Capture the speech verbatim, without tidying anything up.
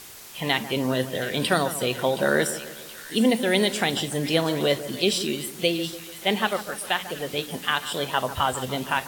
connect in with their internal stakeholders, even if they're in the trenches and dealing with the issues, they then have a perspective that they can actually have a positive impact